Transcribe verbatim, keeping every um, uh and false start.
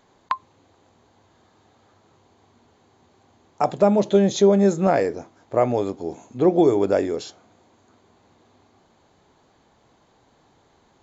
А потому что ничего не знает про музыку, другую выдаешь.